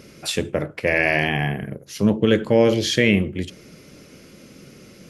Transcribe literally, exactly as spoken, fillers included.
piace perché sono quelle cose semplici